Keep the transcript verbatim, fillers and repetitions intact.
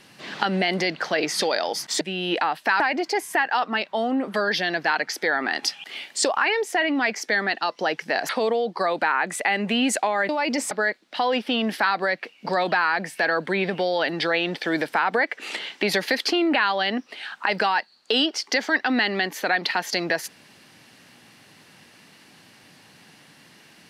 amended clay soils. So the uh, I decided to set up my own version of that experiment. So I am setting my experiment up like this. Total grow bags, and these are so I discovered polythene fabric grow bags that are breathable and drained through the fabric. These are fifteen gallon. I've got eight different amendments that I'm testing this.